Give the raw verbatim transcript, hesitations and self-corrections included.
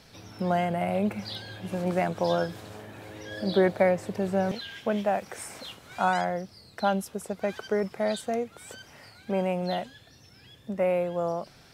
Lay an egg is an example of brood parasitism. Wood ducks are conspecific brood parasites, meaning that they will